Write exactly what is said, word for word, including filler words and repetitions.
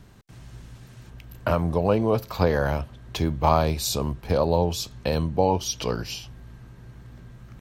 I'm going with Clara to buy some pillows and bolsters.